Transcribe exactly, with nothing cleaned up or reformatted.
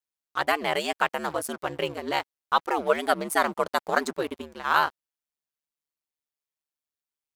அதான் நிறைய கட்டணம் வசூல் பண்றீங்கல்ல, அப்புறம் ஒழுங்கா மின்சாரம் கொடுத்தா குறைஞ்சு போயிடுவீங்களா?